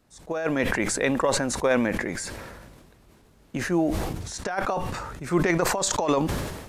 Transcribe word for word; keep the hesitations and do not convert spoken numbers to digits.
square matrix, n cross n square matrix. If you stack up, if you take the first column